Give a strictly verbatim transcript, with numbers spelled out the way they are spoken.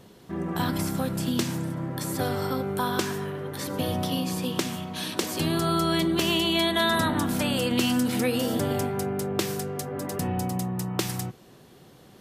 August fourteenth, a Soho bar, a speakeasy. It's you and me and I'm feeling free.